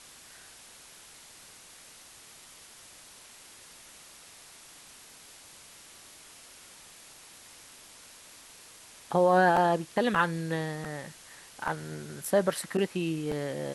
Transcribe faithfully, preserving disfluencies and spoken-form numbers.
هو بيتكلم عن عن سايبر سيكيورتي